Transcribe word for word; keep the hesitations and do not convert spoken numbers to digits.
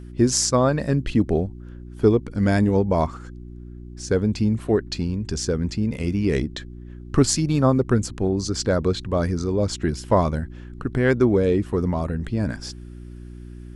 His son and pupil, Philipp Emanuel Bach, seventeen fourteen to seventeen eighty-eight, proceeding on the principles established by his illustrious father, prepared the way for the modern pianist.